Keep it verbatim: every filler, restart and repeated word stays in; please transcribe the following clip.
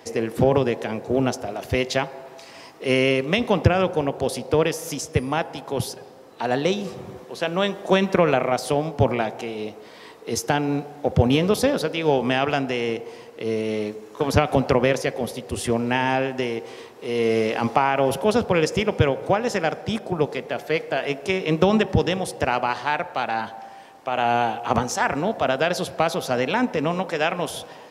Desde el foro de Cancún hasta la fecha, eh, me he encontrado con opositores sistemáticos a la ley. O sea, no encuentro la razón por la que están oponiéndose. O sea, digo, me hablan de, eh, ¿cómo se llama?, controversia constitucional, de eh, amparos, cosas por el estilo, pero ¿cuál es el artículo que te afecta? ¿En, qué, en dónde podemos trabajar para, para avanzar, ¿no?, para dar esos pasos adelante, no, no quedarnos